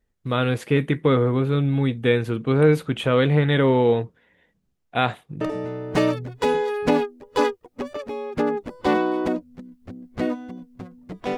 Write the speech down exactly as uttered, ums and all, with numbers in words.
Mano, es que ese tipo de juegos son muy densos. ¿Vos has escuchado el género? Ah,